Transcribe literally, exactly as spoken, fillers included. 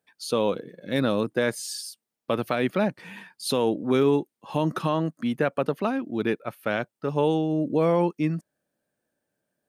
So, you know, that's butterfly effect. So will Hong Kong be that butterfly? Would it affect the whole world in